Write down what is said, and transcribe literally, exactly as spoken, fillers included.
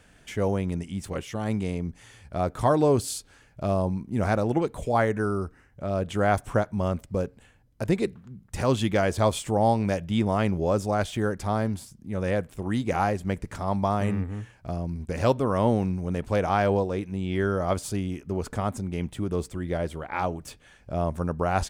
showing in the East-West Shrine game. Uh, Carlos, um, you know, had a little bit quieter uh, draft prep month, but I think it tells you guys how strong that D-line was last year at times. You know, they had three guys make the combine. Mm-hmm. Um, they held their own when they played Iowa late in the year. Obviously, the Wisconsin game, two of those three guys were out uh, for Nebraska.